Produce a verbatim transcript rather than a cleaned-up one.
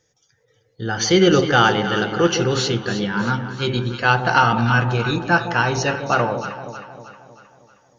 La sede locale della Croce Rossa Italiana è dedicata a Margherita Kayser-Parola.